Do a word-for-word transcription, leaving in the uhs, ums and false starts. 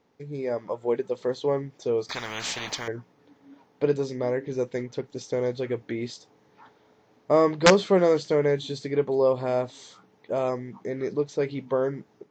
He um, avoided the first one, so it was kind of a shitty turn. But it doesn't matter because that thing took the Stone Edge like a beast. Um, goes for another Stone Edge just to get it below half. Um, and it looks like he burned